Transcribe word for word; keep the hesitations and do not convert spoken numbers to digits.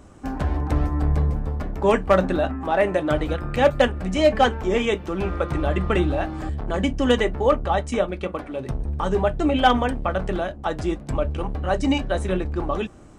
Code படத்துல மறைந்த நடிகர் கேப்டன் விஜயகாந்த் ஏஐ தொழில்நுட்பத்தின் அடிப்படையில நடித்துள்ளதை போல் காட்சி அமைக்கப்பட்டுள்ளது. அது மட்டும் இல்லாமல் படத்துல அஜித் மற்றும் ரஜினி ரசிகர்களுக்கு மகிழ்ச்சி